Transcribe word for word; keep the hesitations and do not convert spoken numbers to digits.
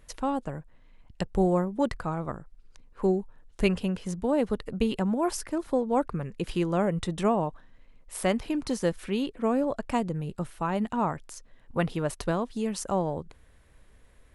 father, a poor woodcarver, who, thinking his boy would be a more skilful workman if he learned to draw, sent him to the Free Royal Academy of Fine Arts when he was twelve years old.